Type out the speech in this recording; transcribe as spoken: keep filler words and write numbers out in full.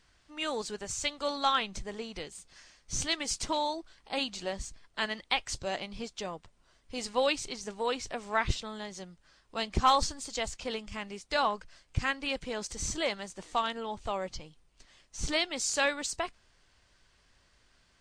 mules with a single line to the leaders. Slim is tall, ageless, and an expert in his job. His voice is the voice of rationalism. When Carlson suggests killing Candy's dog, Candy appeals to Slim as the final authority. Slim is so respected